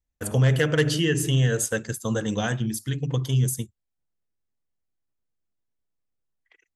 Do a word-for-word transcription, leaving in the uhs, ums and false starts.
Mas como é que é pra ti, assim, essa questão da linguagem? Me explica um pouquinho, assim.